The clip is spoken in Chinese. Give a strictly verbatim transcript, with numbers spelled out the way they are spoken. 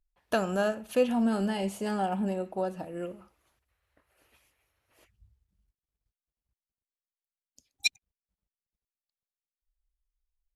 等的非常没有耐心了，然后那个锅才热。